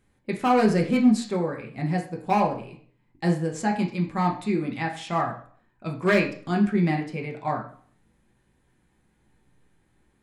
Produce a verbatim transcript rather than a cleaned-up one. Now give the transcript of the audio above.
It follows a hidden story and has the quality, as the second impromptu in F sharp, of great unpremeditated art.